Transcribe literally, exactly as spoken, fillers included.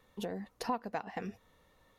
Talk about him.